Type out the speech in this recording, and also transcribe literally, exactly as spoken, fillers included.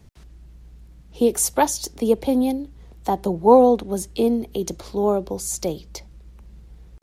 He expressed the opinion that the world was in a deplorable state.